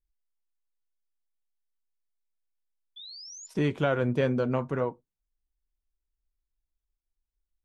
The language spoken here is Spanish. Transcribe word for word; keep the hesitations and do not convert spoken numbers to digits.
Sí, claro, entiendo, no, pero